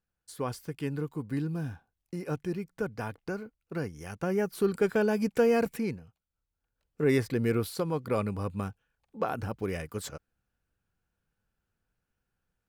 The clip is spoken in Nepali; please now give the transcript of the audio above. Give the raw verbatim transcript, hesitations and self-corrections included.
स्वास्थ्य केन्द्रको बिलमा यी अतिरिक्त डाक्टर र यातायात शुल्कका लागि तयार थिइनँ, र यसले मेरो समग्र अनुभवमा बाधा पुऱ्याएको छ।